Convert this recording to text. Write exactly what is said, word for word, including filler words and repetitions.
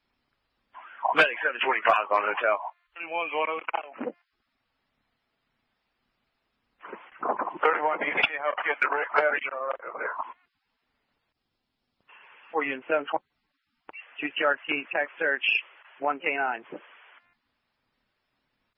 Medic seven twenty-five on hotel. thirty-one's one hotel. thirty-one, do you need help getting the Rick batteries all right over there? four unit seven twenty, two C R T, tech search, one K nine.